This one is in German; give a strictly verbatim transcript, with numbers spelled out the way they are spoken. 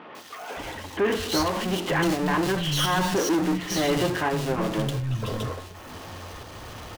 Bülsdorf liegt an der Landesstraße Oebisfelde-Greifswörde.